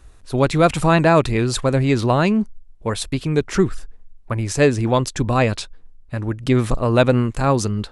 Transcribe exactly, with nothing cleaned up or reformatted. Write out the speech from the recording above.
So what you have to find out is whether he is lying or speaking the truth when he says he wants to buy it and would give eleven thousand.